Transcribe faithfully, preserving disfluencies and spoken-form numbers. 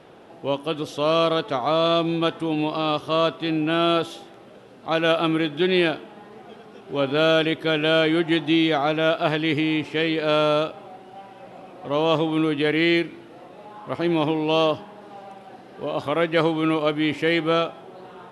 وقد صارت عامة مؤاخاة الناس على أمر الدنيا، وذلك لا يجدي على أهله شيئا. رواه ابن جرير رحمه الله، وأخرجه ابن أبي شيبة